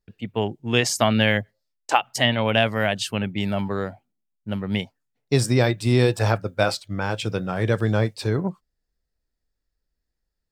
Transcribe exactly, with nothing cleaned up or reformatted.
people list on their top ten or whatever. I just want to be number number me. Is the idea to have the best match of the night every night too?